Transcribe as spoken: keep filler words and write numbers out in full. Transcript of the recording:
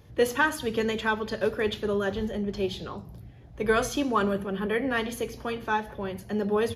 This past weekend, they traveled to Oak Ridge for the Legends Invitational. The girls' team won with one hundred ninety-six point five points, and the boys